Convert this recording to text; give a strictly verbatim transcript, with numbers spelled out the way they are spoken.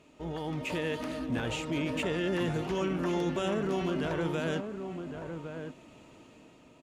که نشمی که گل رو برم در ود